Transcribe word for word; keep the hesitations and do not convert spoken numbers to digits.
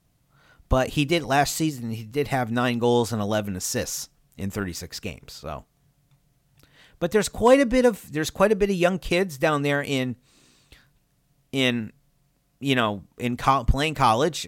But he did last season. He did have nine goals and eleven assists in thirty-six games. So, but there's quite a bit of there's quite a bit of young kids down there in in you know in co- playing college.